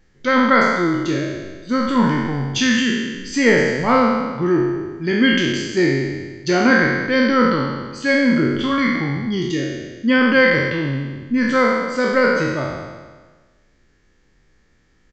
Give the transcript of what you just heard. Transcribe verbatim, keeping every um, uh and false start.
Tangas Zotung Chishi says Mal Group Limited say Janaga Tendoto Seng Tulikum Nija Nyamdega Tuni Nita Sabratiba